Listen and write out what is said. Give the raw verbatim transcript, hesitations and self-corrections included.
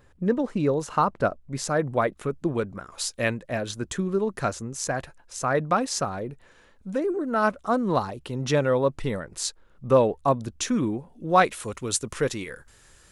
Nimbleheels hopped up beside Whitefoot the Wood Mouse, and as the two little cousins sat side by side, they were not unlike in general appearance, though of the two Whitefoot was the prettier.